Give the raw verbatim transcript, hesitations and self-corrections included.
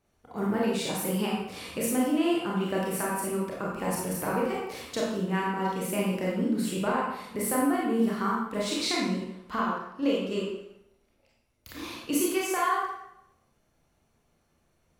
और मलेशिया से हैं। इस महीने अमेरिका के साथ संयुक्त अभ्यास प्रस्तावित है, जबकि म्यांमार के सैन्यकर्मी दूसरी बार दिसंबर में यहाँ प्रशिक्षण में भाग लेंगे। इसी के साथ